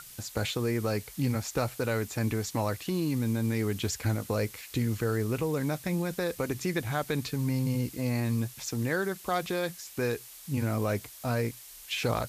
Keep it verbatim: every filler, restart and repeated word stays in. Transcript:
especially like, you know, stuff that I would send to a smaller team and then they would just kind of like do very little or nothing with it. But it's even happened to me in some narrative projects that, you know, like I shot